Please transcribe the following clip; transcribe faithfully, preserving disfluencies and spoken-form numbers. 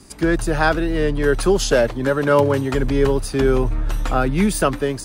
It's good to have it in your tool shed. You never know when you're going to be able to uh, use something.